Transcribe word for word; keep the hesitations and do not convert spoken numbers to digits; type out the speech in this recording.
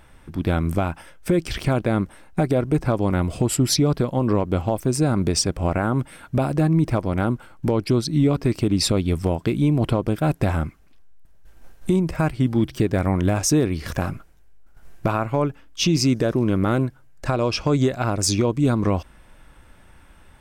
بودم و فکر کردم اگر بتوانم خصوصیات آن را به حافظه‌ام بسپارم، بعداً میتوانم با جزئیات کلیسای واقعی مطابقت دهم. این طرحی بود که در آن لحظه ریختم. به هر حال چیزی درون من تلاش‌های ارزیابیم را